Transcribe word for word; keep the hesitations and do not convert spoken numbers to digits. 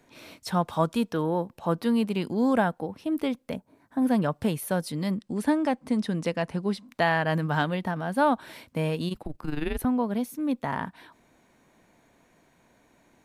저 버디도 버둥이들이 우울하고 힘들 때 항상 옆에 있어주는 우산 같은 존재가 되고 싶다라는 마음을 담아서 네, 이 곡을 선곡을 했습니다.